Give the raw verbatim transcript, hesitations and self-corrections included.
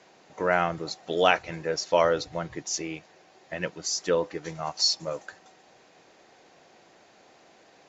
The ground was blackened as far as one could see, and it was still giving off smoke.